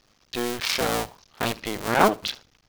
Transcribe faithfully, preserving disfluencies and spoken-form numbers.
do show I P route.